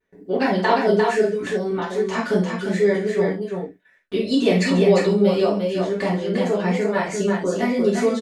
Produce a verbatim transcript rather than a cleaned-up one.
我感觉大部分都是普通的嘛，就是他可能他可能是那种那种就一点成果都没有，就是感觉那种还是蛮辛苦的。但是你说